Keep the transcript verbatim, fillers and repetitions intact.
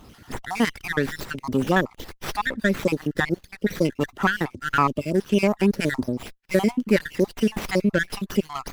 Alright, irresistible dessert. Start by shaking thanks to sit with pride in our berry here and candles. Then get a fifteen cent batch of peanuts.